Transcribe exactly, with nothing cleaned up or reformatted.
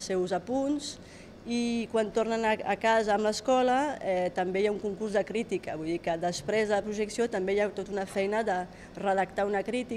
seus apunts, i quan tornen a casa amb l'escola també hi ha un concurs de crítica, vull dir que després de la projecció també hi ha tota una feina de redactar una crítica.